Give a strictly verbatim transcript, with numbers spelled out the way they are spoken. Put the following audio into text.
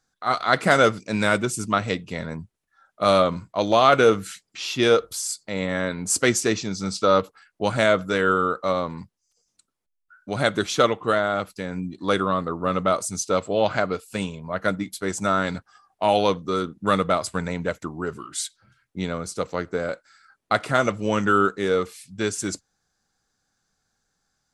I, I kind of, and now this is my headcanon. Um, a lot of ships and space stations and stuff will have their um, will have their shuttlecraft, and later on their runabouts and stuff will all have a theme. Like on Deep Space Nine, all of the runabouts were named after rivers, you know, and stuff like that. I kind of wonder if this is